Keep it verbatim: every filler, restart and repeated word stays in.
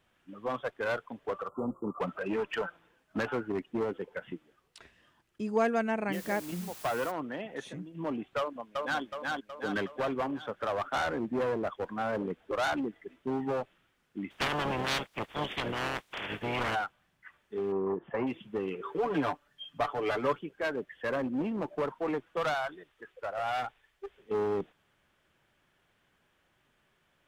nos vamos a quedar con cuatrocientas cincuenta y ocho mesas directivas de casilla. Igual van a arrancar. Y es el mismo padrón, ¿eh? Es sí. el mismo listado nominal con el cual vamos a trabajar el día de la jornada electoral, el que tuvo el listado nominal que funcionó el día eh, seis de junio, bajo la lógica de que será el mismo cuerpo electoral el que estará eh,